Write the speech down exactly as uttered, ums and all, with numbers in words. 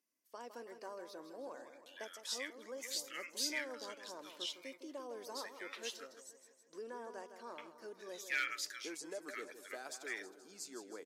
five hundred dollars or more. That's code LISTEN at Blue Nile dot com for fifty dollars off your purchase. Blue Nile dot com, code LISTEN. There's never been a faster or easier way